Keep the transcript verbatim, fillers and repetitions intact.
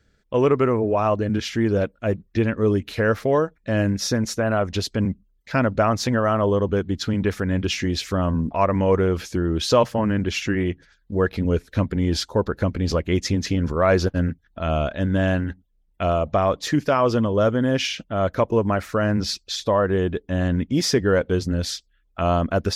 a little bit of a wild industry that I didn't really care for. And since then, I've just been kind of bouncing around a little bit between different industries, from automotive through cell phone industry, working with companies, corporate companies like A T and T and Verizon. Uh, and then uh, about two thousand eleven-ish, uh, a couple of my friends started an e-cigarette business um, at the